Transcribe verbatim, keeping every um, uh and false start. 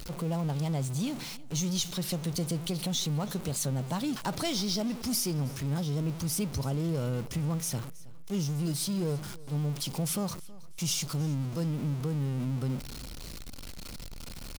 Donc là, on n'a rien à se dire. Et je lui dis, je préfère peut-être être quelqu'un chez moi que personne à Paris. Après, j'ai jamais poussé non plus. Hein. J'ai jamais poussé pour aller euh, plus loin que ça. Et je vis aussi euh, dans mon petit confort. Puis je suis quand même une bonne, une bonne, une bonne.